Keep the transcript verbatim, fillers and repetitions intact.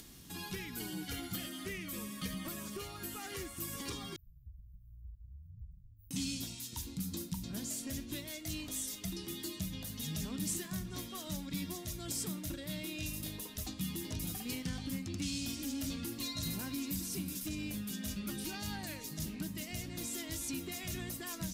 A ser feliz, agonizando moribundo sonreír. También aprendí a vivir sin ti. Cuando te necesité no estabas